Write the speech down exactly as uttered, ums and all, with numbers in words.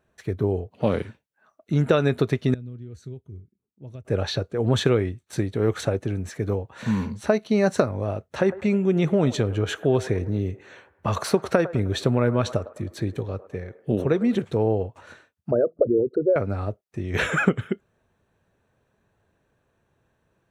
ですけど、はい。インターネット的なノリをすごく分かってらっしゃって面白いツイートをよくされてるんですけど、うん、最近やってたのがタイピング日本一の女子高生に爆速タイピングしてもらいましたっていうツイートがあって、これ見ると、まあ、やっぱり両手だよなっていう